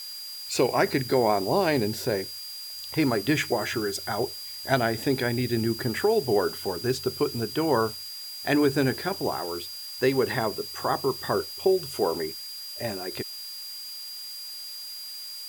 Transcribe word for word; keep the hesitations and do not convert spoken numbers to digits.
So I could go online and say, hey, my dishwasher is out, and I think I need a new control board for this to put in the door. And within a couple hours, they would have the proper part pulled for me, and I could